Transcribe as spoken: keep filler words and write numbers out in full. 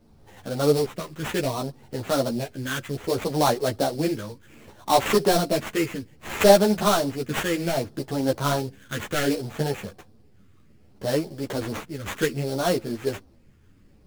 and another little something to sit on in front of a, na- a natural source of light, like that window, I'll sit down at that station seven times with the same knife between the time I start it and finish it. Okay? Because, you know, straightening a knife is just